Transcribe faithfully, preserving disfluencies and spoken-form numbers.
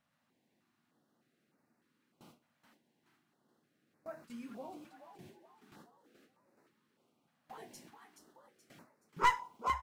What do you want? What? What? What?